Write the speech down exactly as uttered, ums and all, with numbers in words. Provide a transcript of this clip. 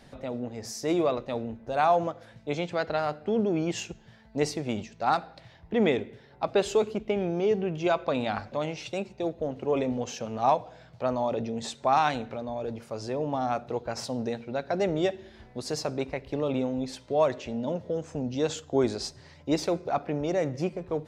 tem algum receio, ela tem algum trauma, e a gente vai tratar tudo isso nesse vídeo, tá? Primeiro, a pessoa que tem medo de apanhar. Então a gente tem que ter o controle emocional para na hora de um sparring, para na hora de fazer uma trocação dentro da academia, você saber que aquilo ali é um esporte e não confundir as coisas. Essa é a primeira dica que eu